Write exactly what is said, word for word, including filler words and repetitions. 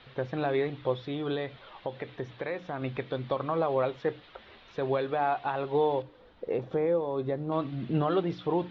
te hacen la vida imposible o que te estresan y que tu entorno laboral se, se vuelve a algo eh, feo, ya no, no lo disfrutas.